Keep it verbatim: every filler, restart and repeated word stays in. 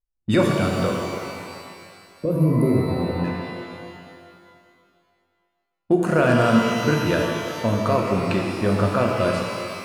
Johdando. Ukrainan Pripyat on kaupunki, jonka kaltaiset